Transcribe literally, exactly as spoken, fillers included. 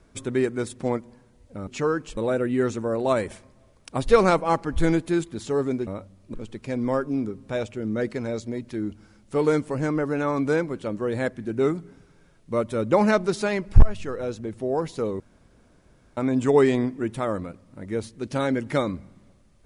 to be at this point uh, church the latter years of our life. I still have opportunities to serve in the uh, Mister Ken Martin, the pastor in Macon, has me to fill in for him every now and then, which I'm very happy to do. But uh, don't have the same pressure as before, so I'm enjoying retirement. I guess the time had come.